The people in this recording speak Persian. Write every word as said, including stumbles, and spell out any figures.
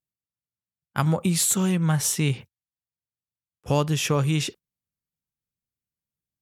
اما عیسی مسیح پادشاهیش